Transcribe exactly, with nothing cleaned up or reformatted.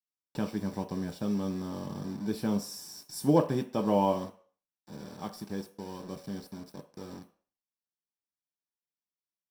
kanske vi kan prata om mer sen, men uh, det känns svårt att hitta bra uh, aktiecase på börsen just nu, så att uh,